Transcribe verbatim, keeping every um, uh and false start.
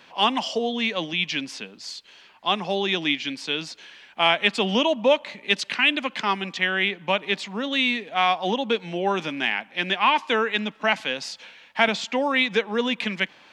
Unholy Allegiances. Unholy Allegiances. Uh, it's a little book. It's kind of a commentary, but it's really uh, a little bit more than that. And the author in the preface had a story that really convicted